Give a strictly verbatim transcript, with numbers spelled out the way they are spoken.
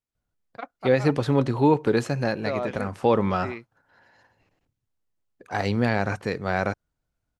Iba a decir poción multijugos, pero esa es la, la que No, te ese, transforma. sí. Ahí me agarraste, me agarraste.